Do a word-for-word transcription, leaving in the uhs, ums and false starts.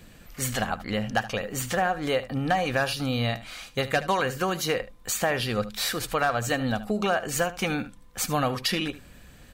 Zdravlje. Dakle, zdravlje najvažnije, jer kad bolest dođe, staje život, usporava zemljina kugla, zatim smo naučili